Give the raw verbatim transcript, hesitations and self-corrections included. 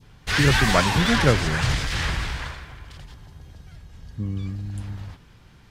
이거 좀 많이 힘들더라고요. 음.